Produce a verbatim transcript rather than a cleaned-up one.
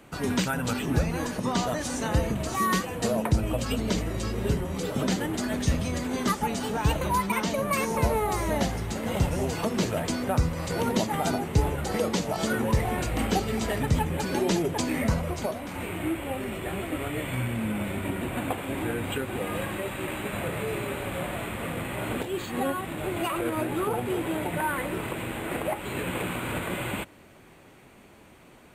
So eine kleine Maschine. Ja, und dann kommt das. Kommt die gleich, klar. Und noch kleiner. Hier, super. Super. Ich glaube, wir haben nur so viel gegangen.